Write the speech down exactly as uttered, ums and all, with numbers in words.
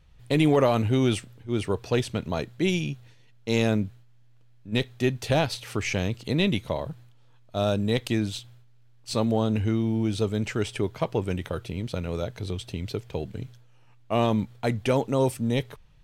any word on who his, who his replacement might be. And Nick did test for Shank in IndyCar. Uh, Nick is someone who is of interest to a couple of IndyCar teams. I know that because those teams have told me. Um, I don't know if Nick